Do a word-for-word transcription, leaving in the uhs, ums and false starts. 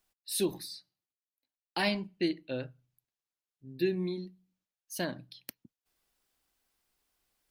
Source: A N P E deux mille cinq.